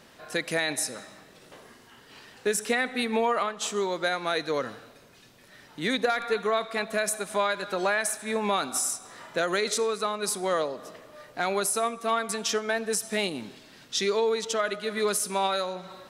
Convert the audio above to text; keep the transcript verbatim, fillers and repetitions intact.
to cancer. This can't be more untrue about my daughter. You, Doctor Grubb, can testify that the last few months that Rachel was on this world and was sometimes in tremendous pain, she always tried to give you a smile